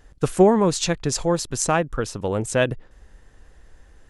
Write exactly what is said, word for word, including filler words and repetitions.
The foremost checked his horse beside Percival and said,